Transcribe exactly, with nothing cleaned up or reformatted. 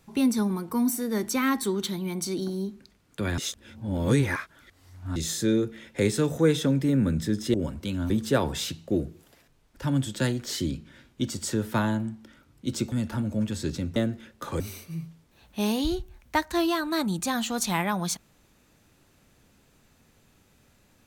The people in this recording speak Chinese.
变成我们公司的家族成员之一。对啊，哎呀，其实黑社会兄弟们之间稳定啊，比较习惯，他们住在一起，一起吃饭，一起因为他们工作时间变可以。哎，Doctor Yang，那你这样说起来让我想。